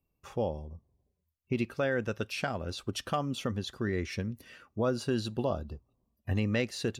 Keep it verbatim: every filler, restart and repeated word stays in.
fall. He declared that the chalice which comes from his creation was his blood, and he makes it